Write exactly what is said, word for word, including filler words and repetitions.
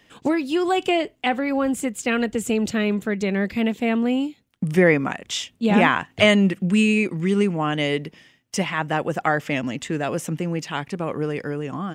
Were you like a everyone sits down at the same time for dinner kind of family? Very much. Yeah. Yeah. And we really wanted to have that with our family too. That was something we talked about really early on.